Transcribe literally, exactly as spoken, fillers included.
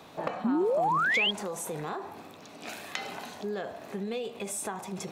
half on gentle simmer. Look, the meat is starting to